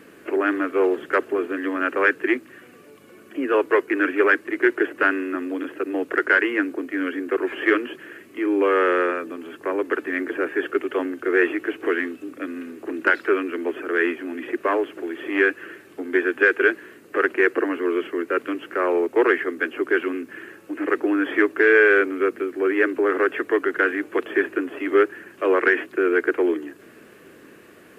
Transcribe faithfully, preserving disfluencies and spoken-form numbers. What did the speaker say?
problemes dels cables d'enllumenat elèctric i de la pròpia energia elèctrica, que estan en un estat molt precari, en contínues interrupcions, i la, doncs, esclar, l'advertiment que s'ha de fer és que tothom que vegi que es posi en contacte doncs, amb els serveis municipals, policia, bombers, etcètera, perquè per mesures de seguretat doncs, cal córrer. Això em penso que és un, una recomanació que nosaltres la diem per la Garrotxa, però que quasi pot ser extensiva a la resta de Catalunya.